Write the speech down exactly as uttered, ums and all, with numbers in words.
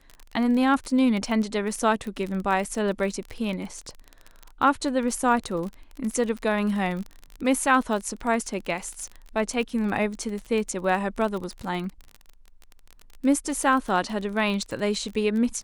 and in the afternoon attended a recital given by a celebrated pianist. After the recital, instead of going home, Miss Southard surprised her guests by taking them over to the theatre where her brother was playing. Mister Southard had arranged that they should be admitted